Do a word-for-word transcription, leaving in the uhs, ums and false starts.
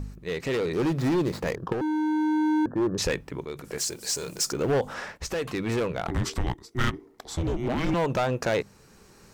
えー、キャリアをより自由にしたい。こう自由にしたいって僕はよくテストするんですけども、したいっていうビジョンが、人がですね、その前の段階、